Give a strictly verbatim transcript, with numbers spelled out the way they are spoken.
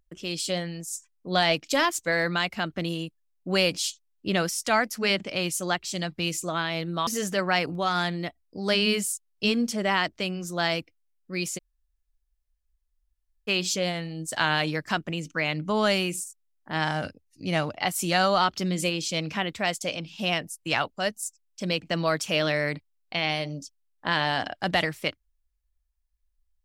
applications like Jasper, my company, which, you know, starts with a selection of baseline, chooses the right one, lays into that things like recent uh, your company's brand voice, uh, you know, S E O optimization, kind of tries to enhance the outputs to make them more tailored and uh, a better fit